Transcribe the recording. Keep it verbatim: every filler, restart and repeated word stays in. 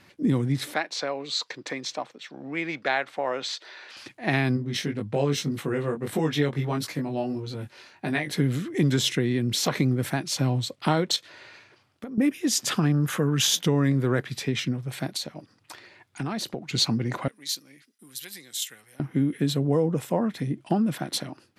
you know, these fat cells contain stuff that's really bad for us, and we should abolish them forever. Before G L P ones came along, there was a, an active industry in sucking the fat cells out. But maybe it's time for restoring the reputation of the fat cell. And I spoke to somebody quite recently who was visiting Australia who is a world authority on the fat cell.